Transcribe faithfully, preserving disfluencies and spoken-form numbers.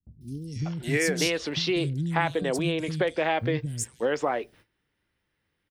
Yeah. yeah. Then some shit happened that we ain't expect to happen, where it's like,